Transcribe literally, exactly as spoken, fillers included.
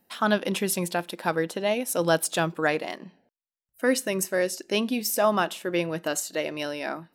ton of interesting stuff to cover today, so let's jump right in. First things first, thank you so much for being with us today, Emilio.